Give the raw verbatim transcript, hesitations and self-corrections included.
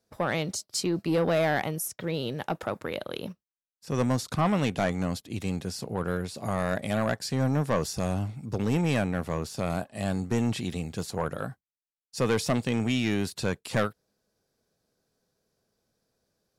important to be aware and screen appropriately. So the most commonly diagnosed eating disorders are anorexia nervosa, bulimia nervosa, and binge eating disorder. So there's something we use to characterize